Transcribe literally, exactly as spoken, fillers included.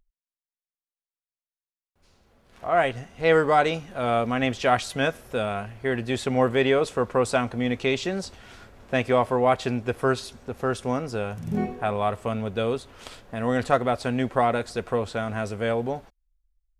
All right, hey everybody, uh, my name is Josh Smith, uh, here to do some more videos for ProSound Communications. Thank you all for watching the first the first ones. Uh, had a lot of fun with those, and we're going to talk about some new products that ProSound has available.